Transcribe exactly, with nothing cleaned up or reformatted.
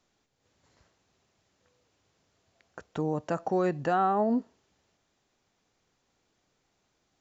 кто такой даун